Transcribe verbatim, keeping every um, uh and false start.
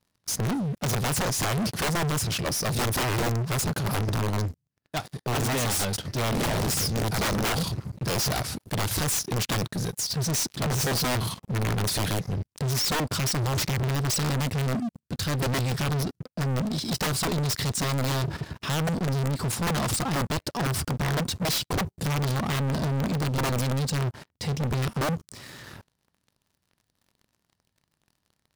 Also Wasser ist eigentlich quasi ein Wasserschloss. Auf jeden Fall ein Wasserkran drin. Ja, also der ist halt. Der ist aber noch, der ist ja wieder fest instand gesetzt. Das ist, das ist auch, wenn man das verrechnet. Das ist so ein krasser Baustellen, was der Entwickler betreibt, wenn wir hier gerade, ähm, ich, ich darf so indiskret sagen, wir haben unsere Mikrofone auf so einem Bett aufgebaut. Mich guckt gerade so ein ähm, überdimensionierter Teddybär an.